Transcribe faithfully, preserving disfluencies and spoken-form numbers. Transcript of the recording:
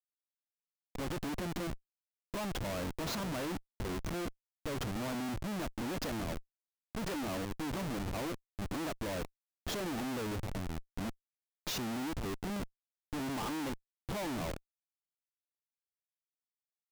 為咗幾分鐘，剛才嗰三位屠夫就從外面牽入另一隻牛，呢隻牛到咗門口唔肯入來，雙眼淚紅紅。前面嘅屠夫用猛力拖牛，